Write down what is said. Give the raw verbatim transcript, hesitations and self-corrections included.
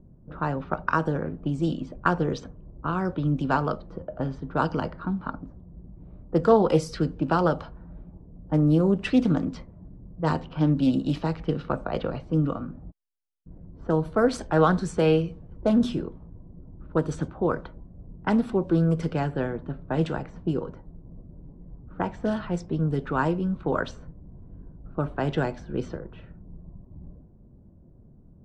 trial for other disease. Others are being developed as drug-like compounds. The goal is to develop a new treatment that can be effective for Fragile X syndrome. So first, I want to say thank you for the support and for bringing together the Fragile X field. FRAXA has been the driving force for Fragile X research.